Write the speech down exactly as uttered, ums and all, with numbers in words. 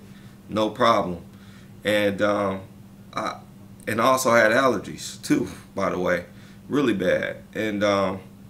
no problem. And um, I and also had allergies too, by the way, really bad. And um,